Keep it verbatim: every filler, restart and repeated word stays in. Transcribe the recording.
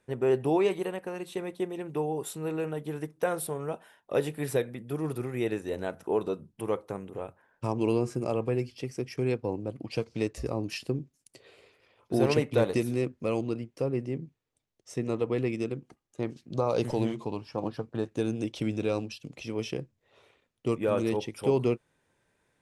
Hani böyle doğuya girene kadar hiç yemek yemeyelim. Doğu sınırlarına girdikten sonra acıkırsak bir durur durur yeriz yani artık orada duraktan durağa. Tamamdır, o zaman senin arabayla gideceksek şöyle yapalım. Ben uçak bileti almıştım. O Sen onu uçak iptal et. biletlerini ben onları iptal edeyim. Senin arabayla gidelim. Hem daha Hı hı. ekonomik olur. Şu an uçak biletlerini de iki bin liraya almıştım kişi başı. dört bin Ya liraya çok çekti. O çok.